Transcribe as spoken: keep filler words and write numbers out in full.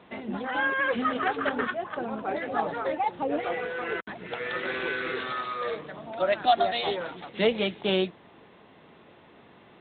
Con đi. Chị chị chị